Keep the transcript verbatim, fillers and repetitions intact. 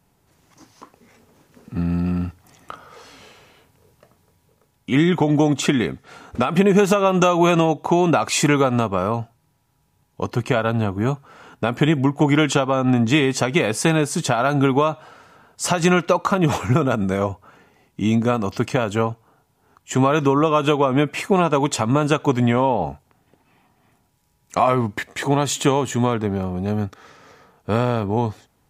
음, 천칠 님. 남편이 회사 간다고 해놓고 낚시를 갔나 봐요. 어떻게 알았냐고요? 남편이 물고기를 잡았는지 자기 에스엔에스 자랑 글과 사진을 떡하니 올려놨네요. 이 인간 어떻게 하죠? 주말에 놀러 가자고 하면 피곤하다고 잠만 잤거든요. 아유, 피, 피곤하시죠? 주말 되면. 왜냐면, 에, 뭐,